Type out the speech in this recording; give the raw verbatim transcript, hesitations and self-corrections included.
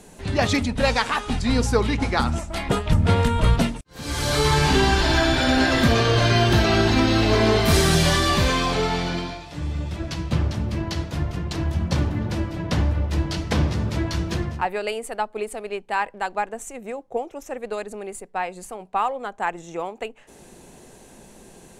E a gente entrega rapidinho o seu Liquigás. A violência da Polícia Militar e da Guarda Civil contra os servidores municipais de São Paulo na tarde de ontem